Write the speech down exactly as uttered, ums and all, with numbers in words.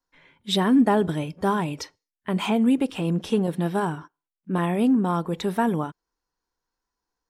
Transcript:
Jeanne d'Albret died, and Henry became King of Navarre, marrying Margaret of Valois.